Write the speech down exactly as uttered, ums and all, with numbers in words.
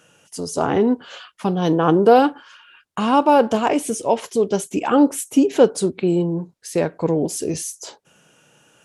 zu sein voneinander. Aber da ist es oft so, dass die Angst, tiefer zu gehen, sehr groß ist.